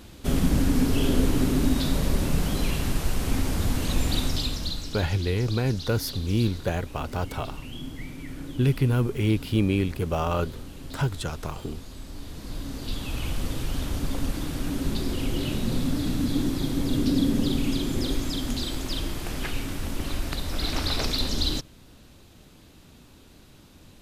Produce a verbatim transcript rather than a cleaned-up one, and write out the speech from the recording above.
پہلے میں دس میل تیر پاتا تھا، لیکن اب ایک ہی میل کے بعد تھک جاتا ہوں۔